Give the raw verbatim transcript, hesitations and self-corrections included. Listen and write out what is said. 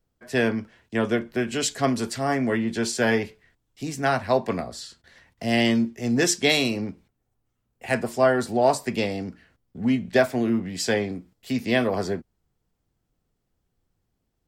him, you know, there, there just comes a time where you just say, he's not helping us. And in this game, had the Flyers lost the game, we definitely would be saying Keith Yandle has a